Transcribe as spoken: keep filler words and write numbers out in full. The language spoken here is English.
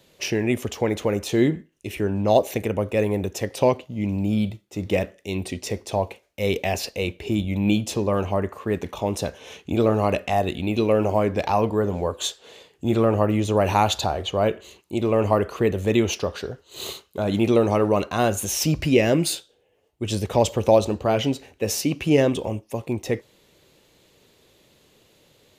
opportunity for twenty twenty-two. If you're not thinking about getting into TikTok, you need to get into TikTok ASAP. You need to learn how to create the content. You need to learn how to edit. You need to learn how the algorithm works. You need to learn how to use the right hashtags, right? You need to learn how to create a video structure. Uh, you need to learn how to run ads. The C P Ms, which is the cost per thousand impressions, the C P Ms on fucking TikTok